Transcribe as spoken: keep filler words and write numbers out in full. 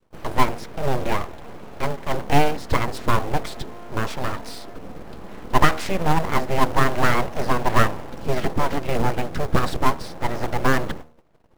events in India. M M A stands for Mixed Martial Arts. Meenakshi, known as the Unbound Lion, is on the run. He is reportedly holding two passports. There is a demand